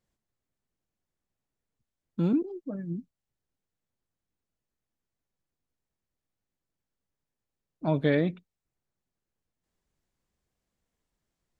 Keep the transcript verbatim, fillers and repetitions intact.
Mm, bueno. Ok.